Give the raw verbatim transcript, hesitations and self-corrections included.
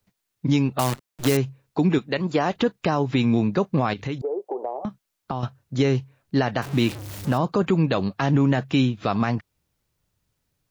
Nhưng o, dê, cũng được đánh giá rất cao vì nguồn gốc ngoài thế giới của nó. O, dê, là đặc biệt, nó có rung động Anunnaki và mang